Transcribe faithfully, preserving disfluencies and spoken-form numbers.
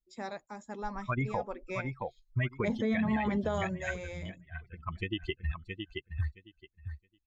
aprovechar a hacer la maestría porque estoy en un momento donde